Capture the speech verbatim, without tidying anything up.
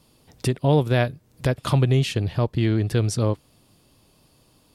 Did all of that, that combination help you in terms of